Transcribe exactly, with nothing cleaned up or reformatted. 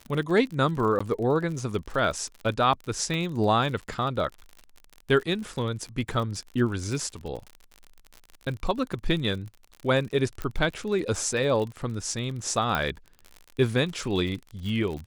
When a great number of the organs of the press adopt the same line of conduct, their influence becomes irresistible. And public opinion, when it is perpetually assailed from the same side, eventually yields.